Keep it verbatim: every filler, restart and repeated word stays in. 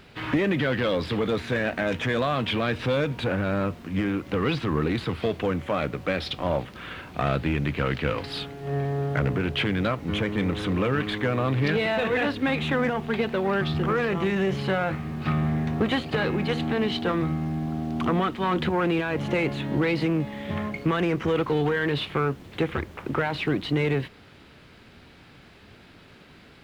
The Indigo Girls are with us here at T L R, July third. Uh, you, there is the release of four point five, the best of uh, the Indigo Girls. And a bit of tuning up and checking of some lyrics going on here. Yeah, we're just make sure we don't forget the words to this. We're going to do this, uh, we just uh, we just finished um, a month-long tour in the United States, raising money and political awareness for different grassroots native